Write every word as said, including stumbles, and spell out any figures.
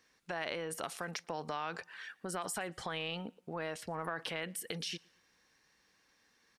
that is a French bulldog, was outside playing with one of our kids, and she